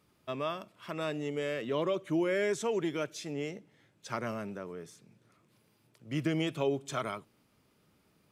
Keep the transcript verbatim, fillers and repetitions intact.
아마 하나님의 여러 교회에서 우리가 친히 자랑한다고 했습니다. 믿음이 더욱 자라고